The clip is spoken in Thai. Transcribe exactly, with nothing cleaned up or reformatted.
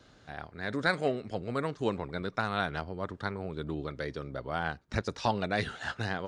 แล้วนะทุกท่านคงผมก็ไม่ต้องทวนผลการเลือกตั้งแล้วแหละนะเพราะว่าทุกท่านคงจะดูกันไปจนแบบว่าแทบจะท่องกันได้อยู่แล้วนะ